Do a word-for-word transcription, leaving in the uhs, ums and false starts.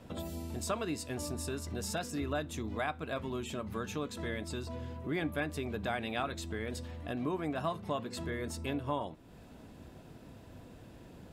In some of these instances, necessity led to rapid evolution of virtual experiences, reinventing the dining out experience and moving the health club experience in-home.